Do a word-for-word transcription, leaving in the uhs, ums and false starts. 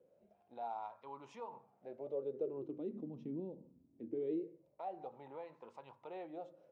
la evolución del Producto Bruto Interno de nuestro país, cómo llegó el P B I al dos mil veinte, los años previos,